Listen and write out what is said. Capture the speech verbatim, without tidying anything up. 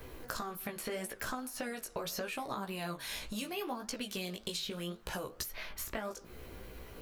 conferences, concerts, or social audio, you may want to begin issuing P O Ps, spelled